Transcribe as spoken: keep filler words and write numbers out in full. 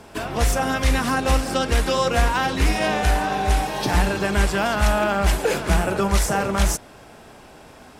واسه همین حلال زاده دور علیه کرده نجف مردم سرمست